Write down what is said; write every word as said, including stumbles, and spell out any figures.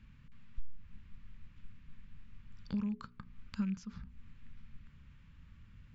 урок танцев